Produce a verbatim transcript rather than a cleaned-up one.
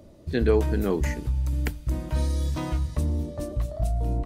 and open ocean.